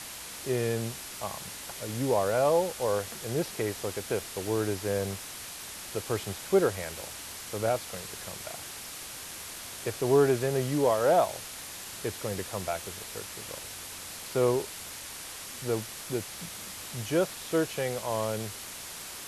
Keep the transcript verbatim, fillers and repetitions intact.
in um, a U R L, or in this case, look at this, the word is in the person's Twitter handle, so that's going to come back. If the word is in a U R L, it's going to come back as a search result. So the, the just searching on